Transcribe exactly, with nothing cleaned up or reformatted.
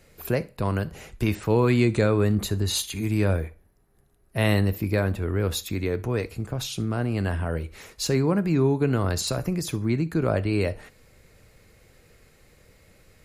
reflect on it before you go into the studio. And if you go into a real studio, boy, it can cost some money in a hurry. So you want to be organized. So I think it's a really good idea